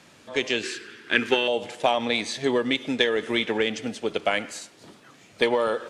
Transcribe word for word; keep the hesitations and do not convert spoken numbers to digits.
Mortgages involved families who were meeting their agreed arrangements with the banks. They were